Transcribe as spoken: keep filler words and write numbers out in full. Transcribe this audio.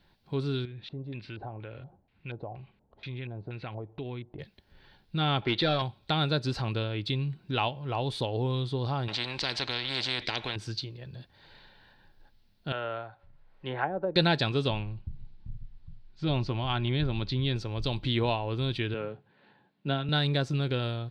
或是新进职场的那种新鲜人身上会多一点。那比较当然在职场的已经老老手，或者说他已经在这个业界打滚十几年了，呃，你还要再跟他讲这种这种什么啊，你没什么经验什么这种屁话，我真的觉得那那应该是那个